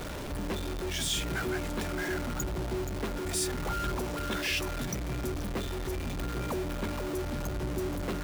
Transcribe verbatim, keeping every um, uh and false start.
Je suis la vanité même, et c'est mon tour de chanter.